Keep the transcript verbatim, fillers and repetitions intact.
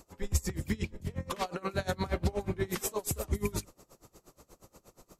P C V, God don't let my boundaries. Stop, stop music.